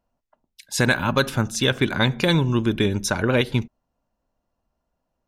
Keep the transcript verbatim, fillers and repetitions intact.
Seine Arbeit fand sehr viel Anklang und wurde in zahlreichen